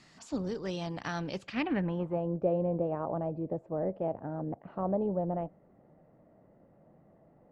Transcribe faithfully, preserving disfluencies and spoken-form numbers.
Absolutely. And um, it's kind of amazing day in and day out when I do this work at um, how many women I